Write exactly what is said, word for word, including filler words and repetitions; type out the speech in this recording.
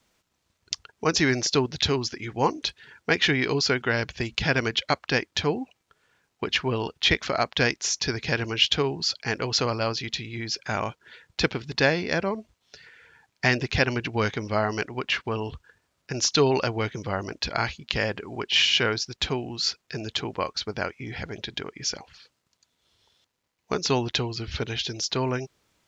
Once you've installed the tools that you want, make sure you also grab the C A D Image Update tool, which will check for updates to the C A D Image tools and also allows you to use our Tip of the Day add-on, and the C A D Image Work Environment, which will install a work environment to Archicad, which shows the tools in the toolbox without you having to do it yourself. Once all the tools have finished installing,